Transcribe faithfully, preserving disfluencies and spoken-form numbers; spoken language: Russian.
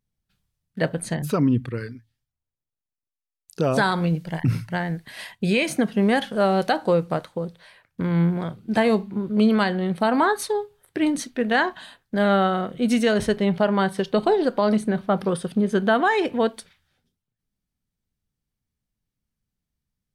для пациента? Самый неправильный. Да. Самый неправильный, правильно. Есть, например, такой подход. Даю минимальную информацию, в принципе, да, иди делай с этой информацией, что хочешь, дополнительных вопросов не задавай, вот